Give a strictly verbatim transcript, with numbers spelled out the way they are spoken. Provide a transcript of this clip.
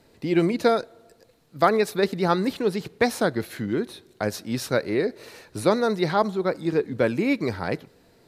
Die Edomiter waren jetzt welche, die haben nicht nur sich besser gefühlt als Israel, sondern sie haben sogar ihre Überlegenheit